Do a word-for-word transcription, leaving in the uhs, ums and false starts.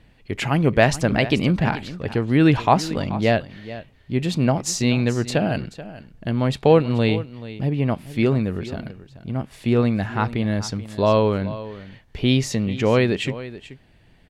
you're trying your best to make an impact, like you're really hustling, yet you're just not seeing the return. And most importantly, maybe you're not feeling the return. You're not feeling the happiness and flow and peace and joy that should